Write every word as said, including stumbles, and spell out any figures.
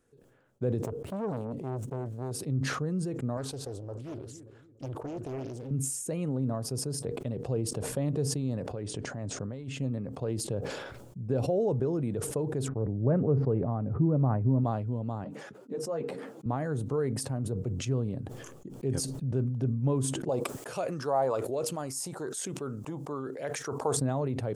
that it's appealing is there's this intrinsic narcissism of youth. And queer theory is insanely narcissistic, and it plays to fantasy, and it plays to transformation, and it plays to the whole ability to focus relentlessly on who am I, who am I, who am I. It's like Myers-Briggs times a bajillion. It's yep. the the most like cut and dry, like what's my secret super duper extra personality type